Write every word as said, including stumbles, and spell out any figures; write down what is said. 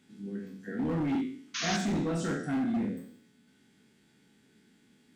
Lord in prayer. Lord, we ask you to bless our time together.